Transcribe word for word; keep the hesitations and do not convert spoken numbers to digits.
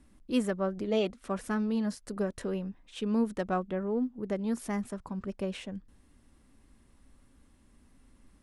Isabel delayed for some minutes to go to him. She moved about the room with a new sense of complication.